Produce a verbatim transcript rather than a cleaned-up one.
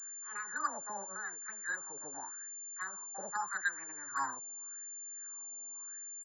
And I do want to say, man, please listen to this. Okay? It is also for women as well.